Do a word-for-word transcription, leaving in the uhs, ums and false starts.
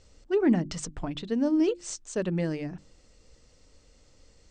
"We were not disappointed in the least," said Amelia.